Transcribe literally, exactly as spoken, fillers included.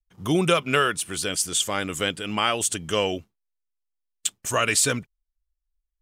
Gooned Up Nerds presents this fine event and miles to go. Friday,